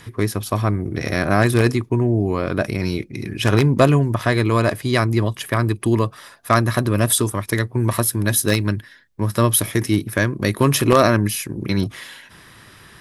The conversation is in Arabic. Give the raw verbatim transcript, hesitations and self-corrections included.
كويسه بصراحه إن- يعني انا عايز ولادي يكونوا آه، لا يعني شاغلين بالهم بحاجه، اللي هو لا في عندي ماتش، في عندي بطوله، في عندي حد بنفسه، فمحتاج اكون بحسن من نفسي دايما، مهتم بصحتي، فاهم؟ ما يكونش اللي هو انا مش يعني